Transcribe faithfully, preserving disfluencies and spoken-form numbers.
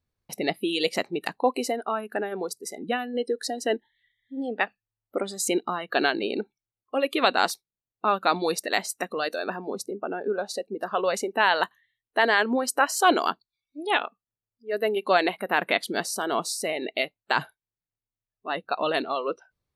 ne fiilikset, mitä koki sen aikana ja muisti sen jännityksen sen Niinpä. prosessin aikana, niin oli kiva taas alkaa muistelemaan sitä, kun laitoin vähän muistiinpanoja ylös, että mitä haluaisin täällä tänään muistaa sanoa. Joo. Jotenkin koen ehkä tärkeäksi myös sanoa sen, että vaikka olen ollut